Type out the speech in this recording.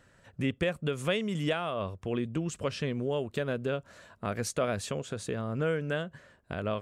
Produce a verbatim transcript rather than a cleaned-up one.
Des pertes de vingt milliards pour les douze prochains mois au Canada en restauration. Ça, c'est en un an. Alors,